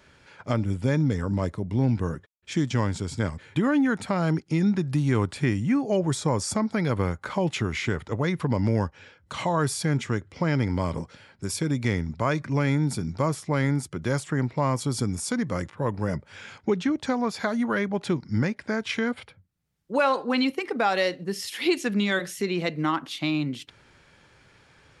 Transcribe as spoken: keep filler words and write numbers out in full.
under then-Mayor Michael Bloomberg. She joins us now. During your time in the D O T, you oversaw something of a culture shift away from a more car-centric planning model. The city gained bike lanes and bus lanes, pedestrian plazas, and the City Bike program. Would you tell us how you were able to make that shift? Well, when you think about it, the streets of New York City had not changed